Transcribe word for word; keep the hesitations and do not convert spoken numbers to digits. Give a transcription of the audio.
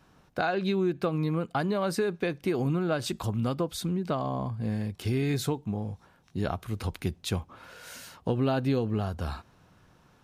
딸기우유떡님은 안녕하세요 백디. 오늘 날씨 겁나 덥습니다. 예, 계속 뭐 이제 앞으로 덥겠죠. 오블라디 오블라다.